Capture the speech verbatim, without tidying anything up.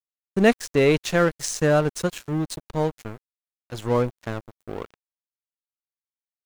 The next day Charity sallied such fruits and poultry as Roy found before them.